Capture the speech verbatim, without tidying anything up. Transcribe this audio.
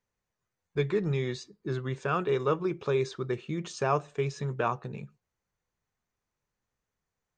The good news is we found a lovely place with a huge south-facing balcony.